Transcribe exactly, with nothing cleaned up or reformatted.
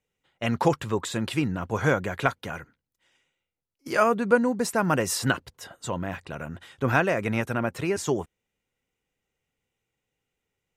En kortvuxen kvinna på höga klackar. Ja, du bör nog bestämma dig snabbt, sa mäklaren. De här lägenheterna med tre sov.